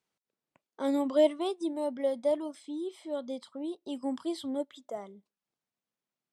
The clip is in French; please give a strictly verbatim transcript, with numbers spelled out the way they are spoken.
Un nombre élevé d'immeubles d'Alofi furent détruits, y compris son hôpital.